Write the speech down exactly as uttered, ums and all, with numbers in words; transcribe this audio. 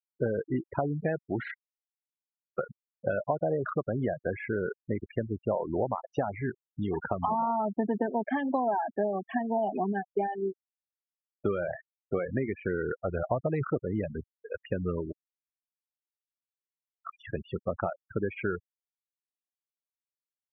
呃，它应该不是本呃，奥黛丽·赫本演的是那个片子叫《罗马假日》，你有看吗？哦，对对对，我看过了，对我看过了《罗马假日》。对对，那个是呃，对，奥黛丽·赫本演的片子，我很喜欢看，特别是